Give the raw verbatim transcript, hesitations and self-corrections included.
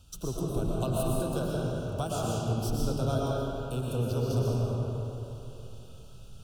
Es preocupen el fet que baixi el consum de tabac entre els joves de Palma.